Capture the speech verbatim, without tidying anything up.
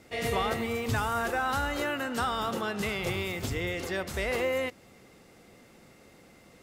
स्वामी नारायण नामने जे जपे